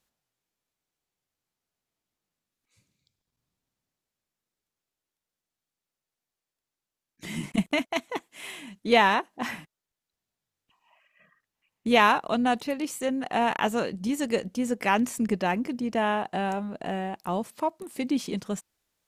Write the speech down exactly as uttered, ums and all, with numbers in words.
Ja, ja, und natürlich sind, äh, also diese, ge- diese ganzen Gedanken, die da ähm, äh, aufpoppen, finde ich interessant.